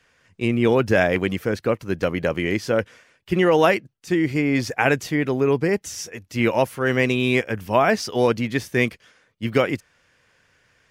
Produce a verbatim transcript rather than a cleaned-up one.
in your day when you first got to the W W E. So can you relate to his attitude a little bit? Do you offer him any advice, or do you just think you've got your